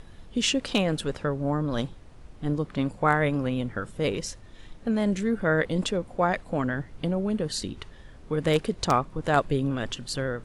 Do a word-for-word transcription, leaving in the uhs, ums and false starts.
He shook hands with her warmly, and looked inquiringly in her face, and then drew her into a quiet corner in a window seat, where they could talk without being much observed.